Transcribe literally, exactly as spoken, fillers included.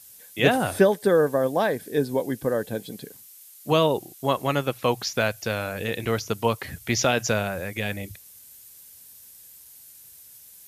Yeah. The filter of our life is what we put our attention to. Well, one of the folks that uh, endorsed the book, besides uh, a guy named